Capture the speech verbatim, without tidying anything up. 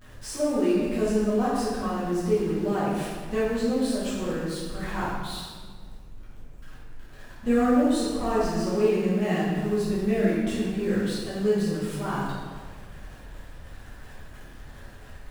Slowly, because in the lexicon of his daily life, there was no such word as perhaps. There are no surprises awaiting a man who has been married two years and lives in a flat.